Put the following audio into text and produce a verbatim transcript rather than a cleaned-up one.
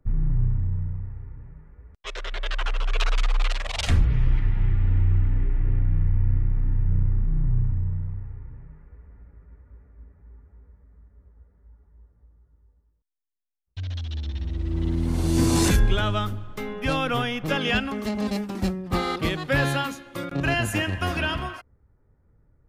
De oro italiano que pesas trescientos gramos.